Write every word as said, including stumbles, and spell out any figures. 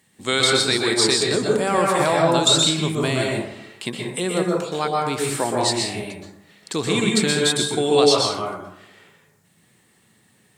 Verses there where it says, no power of hell, no scheme of man can ever pluck me from his hand, till he returns to call us home.